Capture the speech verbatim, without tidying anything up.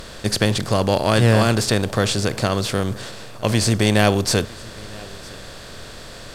expansion club. I, yeah. I understand the pressures that comes from obviously being able to